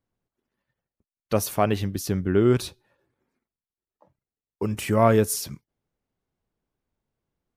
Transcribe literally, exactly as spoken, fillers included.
Das fand ich ein bisschen blöd. Und ja, jetzt